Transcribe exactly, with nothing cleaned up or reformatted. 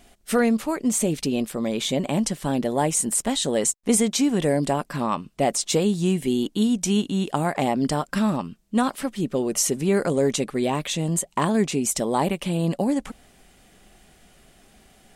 For important safety information and to find a licensed specialist, visit Juvederm dot com. That's J U V E D E R M dot com. Not for people with severe allergic reactions, allergies to lidocaine, or the...